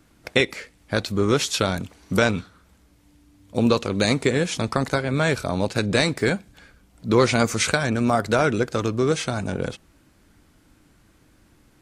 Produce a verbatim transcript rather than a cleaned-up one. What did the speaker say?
ik, het bewustzijn, ben, omdat er denken is, dan kan ik daarin meegaan. Want het denken, door zijn verschijnen, maakt duidelijk dat het bewustzijn er is.